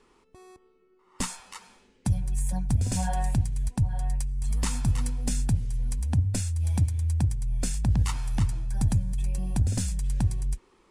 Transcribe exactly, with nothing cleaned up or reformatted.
Give me something worth, worth to do. Yeah, yeah. Golden dream.